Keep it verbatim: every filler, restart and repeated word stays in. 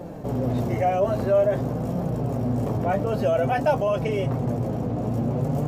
Acho que já é onze horas, quase doze horas, mas tá bom aqui.